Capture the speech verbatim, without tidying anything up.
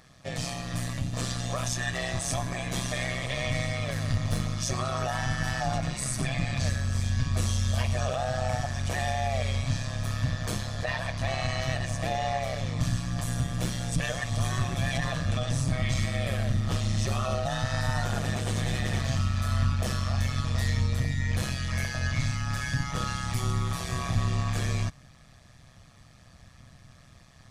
Rushing in so many fears, should I be sweet, like a love decay that I can't escape, staring through the atmosphere, should I be sweet.